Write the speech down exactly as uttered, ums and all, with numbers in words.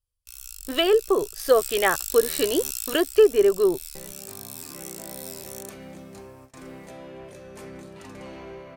వేల్పు సోకిన పురుషుని వృత్తిదిరుగు।